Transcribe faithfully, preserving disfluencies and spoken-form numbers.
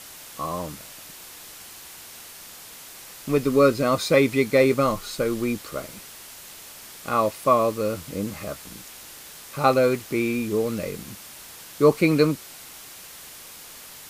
Amen. With the words our Saviour gave us, so we pray. Our Father in heaven, hallowed be your name. Your kingdom